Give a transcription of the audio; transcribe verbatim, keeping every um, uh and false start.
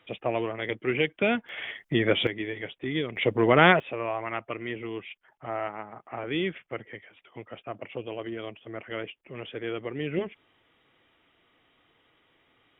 s'està elaborant aquest projecte i de seguida que estigui doncs s'aprovarà. S'ha de demanar permisos a, a Adif perquè com que està per sota la via doncs també requereix una sèrie de permisos.